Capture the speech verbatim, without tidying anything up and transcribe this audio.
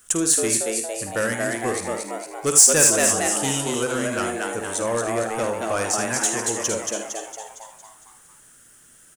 to his feet and bearing his burden, looked steadily on the keen, glittering knife that was already upheld by his inexorable judge.